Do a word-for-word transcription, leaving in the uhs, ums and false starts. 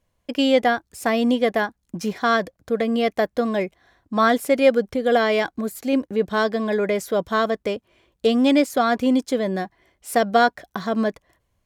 രാജകീയത, സൈനികത, ജിഹാദ് തുടങ്ങിയ തത്ത്വങ്ങൾ മാത്സര്യബുദ്ധികളായ മുസ്ലിം വിഭാഗങ്ങളുടെ സ്വഭാവത്തെ എങ്ങനെ സ്വാധീനിച്ചുവെന്ന് സബ്ബാഖ് അഹമ്മദ്